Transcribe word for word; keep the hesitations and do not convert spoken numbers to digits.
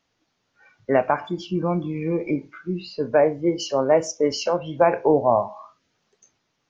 La partie suivante du jeu est plus basée sur l'aspect survival horror.